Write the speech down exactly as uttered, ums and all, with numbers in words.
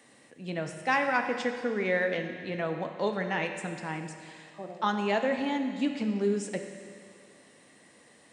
you know, skyrocket your career and, you know, overnight sometimes. Totally. On the other hand, you can lose a